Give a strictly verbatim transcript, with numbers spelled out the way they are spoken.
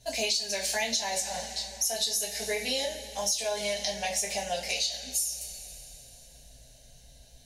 Locations are franchise-owned, such as the Caribbean, Australian, and Mexican locations.